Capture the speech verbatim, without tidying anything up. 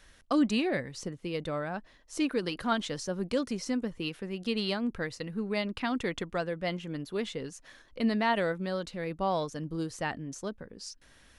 "Oh dear," said Theodora, secretly conscious of a guilty sympathy for the giddy young person who ran counter to Brother Benjamin's wishes in the matter of military balls and blue satin slippers.